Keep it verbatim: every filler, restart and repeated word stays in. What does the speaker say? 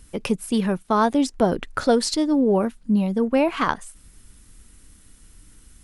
It could see her father's boat close to the wharf near the warehouse.